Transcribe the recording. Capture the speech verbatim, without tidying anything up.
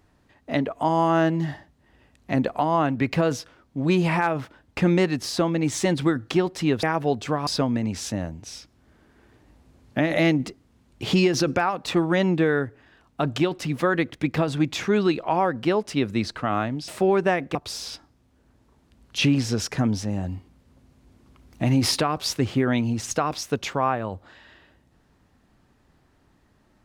and on and on, because we have committed so many sins. We're guilty of gavel drop so many sins. And he is about to render a guilty verdict because we truly are guilty of these crimes. For that, Jesus comes in and he stops the hearing. He stops the trial.